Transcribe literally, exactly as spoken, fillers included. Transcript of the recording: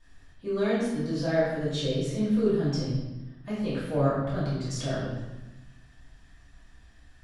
He learns the desire for the chase in food hunting. I think four are plenty to start with.